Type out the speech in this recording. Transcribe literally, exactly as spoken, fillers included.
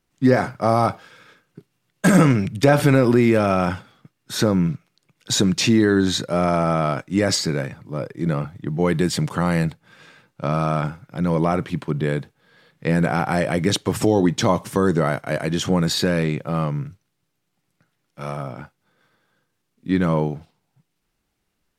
Yeah, uh, definitely uh, some some tears uh, yesterday. You know, your boy did some crying. Uh, I know a lot of people did. And I, I guess before we talk further, I, I just want to say, um, uh, you know,